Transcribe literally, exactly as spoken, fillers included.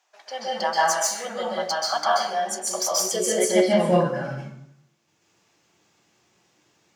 Der damals führende Mathematiker ist aus dieser Zeit hervorgegangen.